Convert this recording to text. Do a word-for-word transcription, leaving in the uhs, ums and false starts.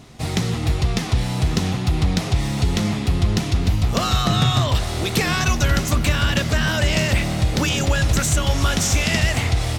Oh, we got older and forgot about it. We went through so much shit.